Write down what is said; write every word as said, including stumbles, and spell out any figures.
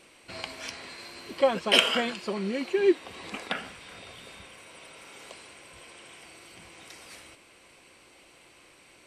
You can't say pants on YouTube.